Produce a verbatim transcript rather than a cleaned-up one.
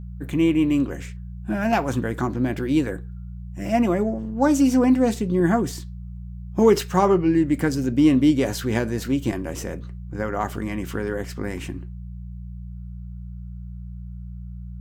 or Canadian English. Uh, that wasn't very complimentary either. Anyway, why is he so interested in your house? Oh, it's probably because of the B and B guests we had this weekend, I said, without offering any further explanation.